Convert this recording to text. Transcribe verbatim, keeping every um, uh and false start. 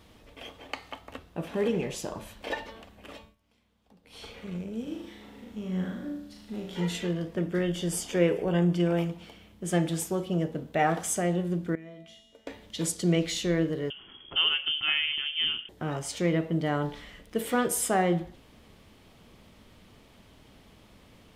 of hurting yourself. Okay, and making sure that the bridge is straight. What I'm doing is I'm just looking at the back side of the bridge just to make sure that it's uh, straight up and down. The front side